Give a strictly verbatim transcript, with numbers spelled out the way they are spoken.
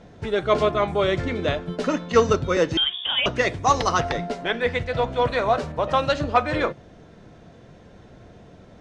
Yine kapatan boya kimde? kırk yıllık boyacı. Tek, vallahi tek. Memlekette doktor diye var, vatandaşın haberi yok.